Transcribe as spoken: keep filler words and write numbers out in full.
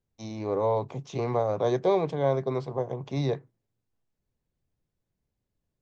Y, bro, qué chimba, ¿verdad? Yo tengo muchas ganas de conocer Barranquilla.